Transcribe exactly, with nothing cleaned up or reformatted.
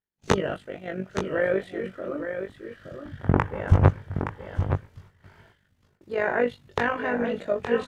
get off my hand from the rose. Here's from the rose. Here's from the yeah. Yeah. Yeah, I, just, I don't have many coaches.